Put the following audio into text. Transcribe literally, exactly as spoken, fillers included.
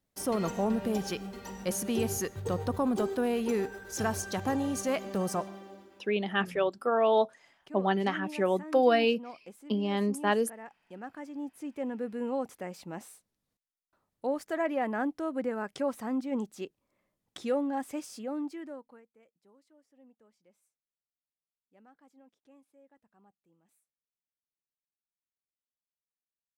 総のホームページ エスビーエスドットコムドットエーユー スラスジャパニーズへどうぞ。Three and a half year old girl, a one and a half year old boy, and that is 山火事についての部分をお伝えします。オーストラリア南東部では今日さんじゅうにち、気温が摂氏よんじゅうどを超えて上昇する見通しです。山火事の危険性が高まっています。